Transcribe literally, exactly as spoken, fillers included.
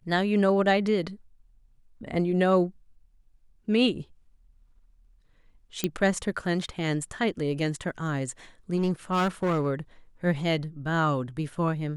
Now you know what I did, and you know me. She pressed her clenched hands tightly against her eyes, leaning far forward, her head bowed before him.